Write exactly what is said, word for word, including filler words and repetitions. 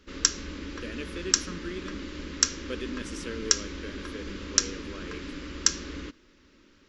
benefited from breathing, but didn't necessarily like benefit in the way of like